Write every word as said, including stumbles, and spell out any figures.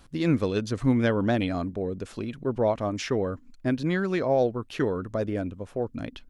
The invalids, of whom there were many on board the fleet, were brought on shore, and nearly all were cured by the end of a fortnight.